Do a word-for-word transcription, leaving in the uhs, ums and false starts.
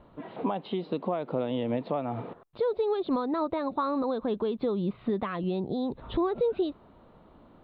卖七十块可能也没赚啊。究竟为什么闹蛋荒？农委会归咎于四大原因，除了近期